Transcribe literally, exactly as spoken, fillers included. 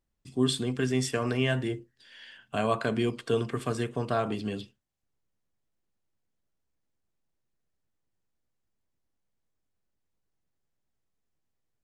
curso nem presencial nem E A D. Aí eu acabei optando por fazer contábeis mesmo.